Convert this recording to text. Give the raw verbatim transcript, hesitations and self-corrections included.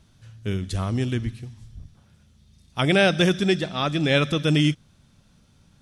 ജാമ്യം ലഭിക്കും. അങ്ങനെ അദ്ദേഹത്തിന് ആദ്യം നേരത്തെ തന്നെ ഈ